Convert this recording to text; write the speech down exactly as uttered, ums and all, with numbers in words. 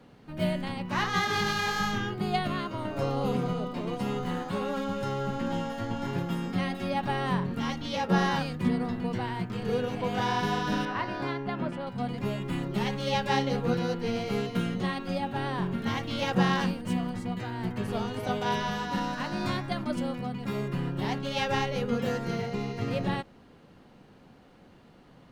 Nadia